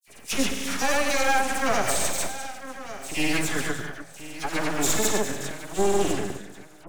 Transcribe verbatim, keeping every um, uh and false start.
Answer.